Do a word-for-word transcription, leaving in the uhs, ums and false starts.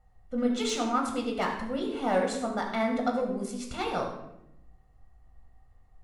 The magician wants me to get three hairs from the end of a Woozy's tail.